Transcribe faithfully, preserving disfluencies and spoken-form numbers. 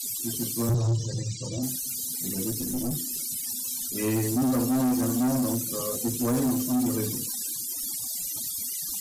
que soit dans ces restaurants, et nous avons également donc, déployé l'ensemble du réseau.